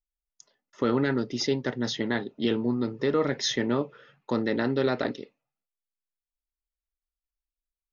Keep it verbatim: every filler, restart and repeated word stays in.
Fue una noticia internacional y el mundo entero reaccionó condenando el ataque.